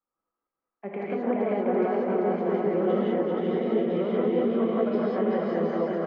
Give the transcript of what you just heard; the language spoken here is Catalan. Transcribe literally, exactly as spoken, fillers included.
Aquesta